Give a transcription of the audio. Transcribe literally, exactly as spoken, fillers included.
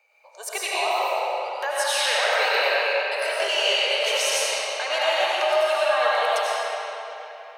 This could be awful. That's true. It could be interesting. I mean, I think both you and I are like